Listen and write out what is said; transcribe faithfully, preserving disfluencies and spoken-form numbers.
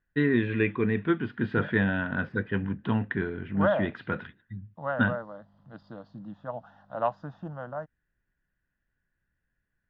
Et je les connais peu parce que ça fait un un sacré bout de temps que je me suis Ouais, expatrié. ouais, Ouais. ouais, ouais. Mais c'est aussi différent. Alors ce film-là,